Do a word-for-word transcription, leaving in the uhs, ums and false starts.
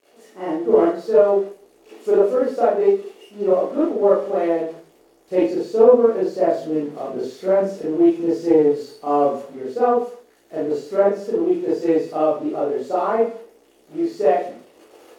And sure. So for the first time, they, you know, a good work plan takes a sober assessment of the strengths and weaknesses of yourself and the strengths and weaknesses of the other side. You set